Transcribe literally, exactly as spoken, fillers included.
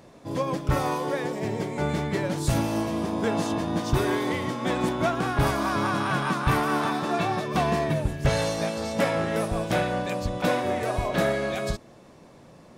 For glory, yes, this dream is bright. Oh, that's a story of, that's a glory of, that's